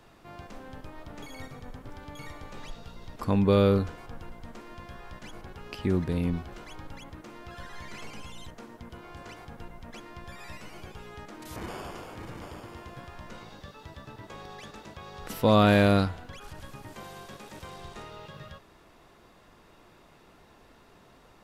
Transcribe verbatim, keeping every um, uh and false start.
Combo. Q beam. Fire.